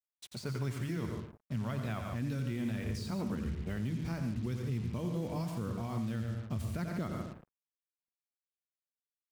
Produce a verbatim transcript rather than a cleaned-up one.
specifically for you. And right now, EndoDNA is celebrating their new patent with a BOGO offer on their Effecta